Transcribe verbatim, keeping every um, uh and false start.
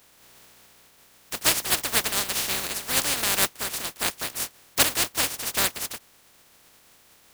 The placement of the ribbon on the shoe is really a matter of personal preference, but a good place to start is to